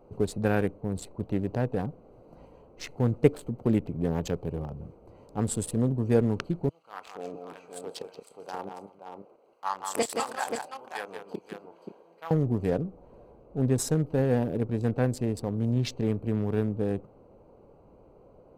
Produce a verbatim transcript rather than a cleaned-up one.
în considerare consecutivitatea și contextul politic din acea perioadă. Am susținut guvernul Chicu ca și un societăți, am susținut guvernul Chicu ca un guvern unde sunt reprezentanții sau miniștrii, în primul rând,